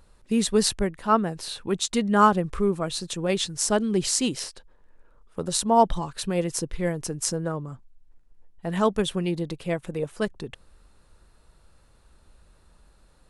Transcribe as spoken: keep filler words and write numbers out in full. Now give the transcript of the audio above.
These whispered comments, which did not improve our situation, suddenly ceased, for the smallpox made its appearance in Sonoma, and helpers were needed to care for the afflicted.